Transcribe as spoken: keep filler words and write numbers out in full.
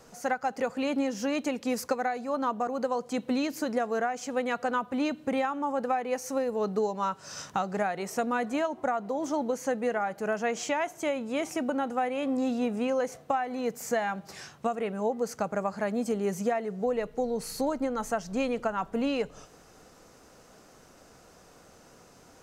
сорокатрёхлетний житель Киевского района оборудовал теплицу для выращивания конопли прямо во дворе своего дома. Аграрий-самодел продолжил бы собирать урожай счастья, если бы на дворе не явилась полиция. Во время обыска правоохранители изъяли более полусотни насаждений конопли.